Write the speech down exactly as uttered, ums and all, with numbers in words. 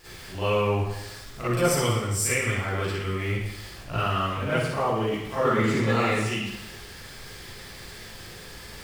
low, I would guess it was an insanely high budget movie. Um, and that's probably part of the reason why he